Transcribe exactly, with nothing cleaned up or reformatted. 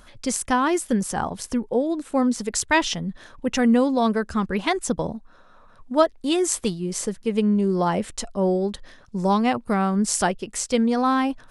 disguise themselves through old forms of expression which are no longer comprehensible, what is the use of giving new life to old, long outgrown psychic stimuli